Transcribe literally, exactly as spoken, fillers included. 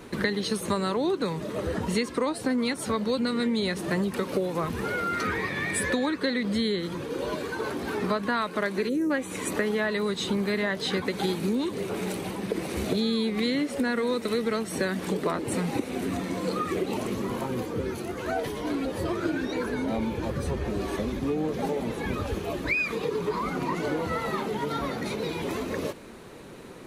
Количество народу, здесь просто нет свободного места никакого. Столько людей. Вода прогрелась, стояли очень горячие такие дни, и весь народ выбрался купаться.